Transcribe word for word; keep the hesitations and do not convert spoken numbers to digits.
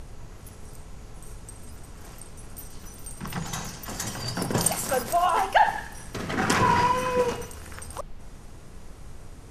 Yes, good boy. Good.